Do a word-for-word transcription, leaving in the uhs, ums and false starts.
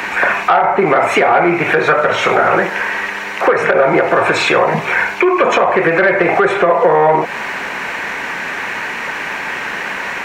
Arti marziali, difesa personale. Questa è la mia professione. Tutto ciò che vedrete in questo... Oh,